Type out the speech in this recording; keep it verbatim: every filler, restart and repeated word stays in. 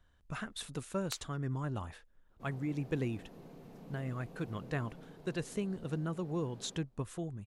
Perhaps for the first time in my life, I really believed, nay, I could not doubt, that a thing of another world stood before me.